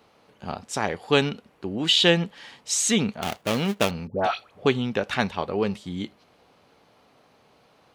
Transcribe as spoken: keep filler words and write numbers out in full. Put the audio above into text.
啊再婚、独身、性啊等等的婚姻的探讨的问题。